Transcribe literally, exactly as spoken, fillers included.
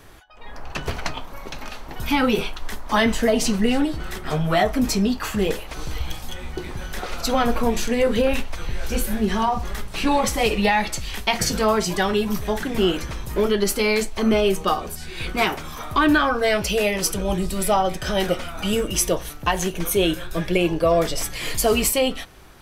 How are you? I'm Tracy Rooney and welcome to me crib. Do you want to come through here? This is me hall, pure state of the art, extra doors you don't even fucking need. Under the stairs, amaze balls. Now, I'm known around here as the one who does all the kind of beauty stuff, as you can see, I'm bleeding gorgeous. So you see,